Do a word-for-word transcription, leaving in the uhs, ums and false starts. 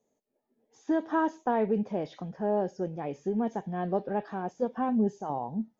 เสื้อผ้าสไตล์วินเทจของเธอส่วนใหญ่ซื้อมาจากงานลดราคาเสื้อผ้ามือสอง